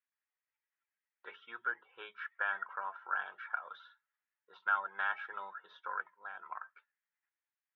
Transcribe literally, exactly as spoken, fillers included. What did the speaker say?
The Hubert H. Bancroft Ranch House is now a National Historic Landmark.